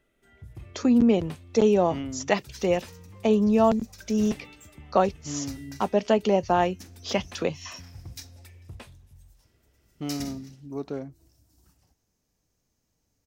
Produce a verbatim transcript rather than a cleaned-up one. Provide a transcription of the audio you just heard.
Twymyn, deo, mm. stepdir, einion, dig, goets, mm. Aberdaugleddau, Lletwyth. Hmm, fod e.